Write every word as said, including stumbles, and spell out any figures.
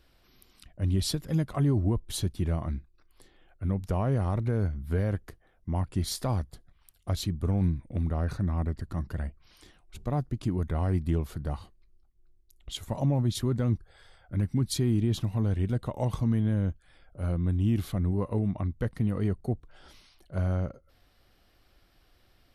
En jy sit eintlik al jou hoop sit jy daarin. En op daai harde werk maak jy staat as die bron om daai genade te kan kry. Ons praat bietjie oor daai deel vandag. So vir almal wie so dink, en ek moet sê, hierdie is nogal 'n redelike algemene uh, manier van hoe 'n ou om aanpak in jou eie kop. Uh,